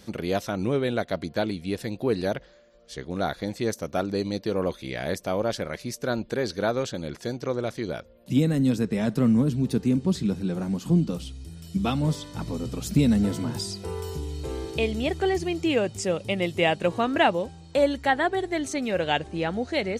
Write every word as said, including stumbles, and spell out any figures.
Riaza nueve en la capital y diez en Cuéllar, según la Agencia Estatal de Meteorología. A esta hora se registran tres grados en el centro de la ciudad. cien años de teatro no es mucho tiempo si lo celebramos juntos. Vamos a por otros cien años más. El miércoles veintiocho, en el Teatro Juan Bravo, El cadáver del señor García Mujeres